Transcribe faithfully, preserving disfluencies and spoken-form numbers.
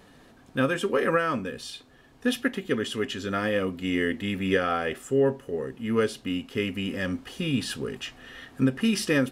Now there's a way around this. This particular switch is an I O Gear D V I four port U S B K V M P switch, and the P stands